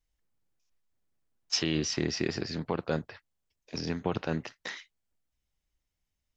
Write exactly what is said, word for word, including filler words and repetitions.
Sí, sí, sí, eso es importante. Eso es importante.